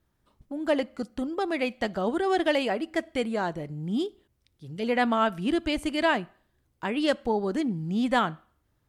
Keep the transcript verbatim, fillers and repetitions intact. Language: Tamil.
உங்களுக்கு துன்பமிழைத்த கௌரவர்களை அழிக்கத் தெரியாத நீ எங்களிடமா வீறு பேசுகிறாய்? அழியப்போவது நீதான்.